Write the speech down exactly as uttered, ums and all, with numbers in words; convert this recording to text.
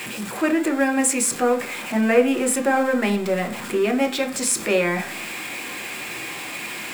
He quitted the room as he spoke, and Lady Isabel remained in it, the image of despair.